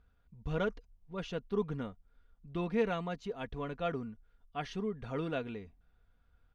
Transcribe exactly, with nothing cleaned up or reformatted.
भरत व शत्रुघ्न दोघे रामाची आठवण काढून अश्रू ढाळू लागले.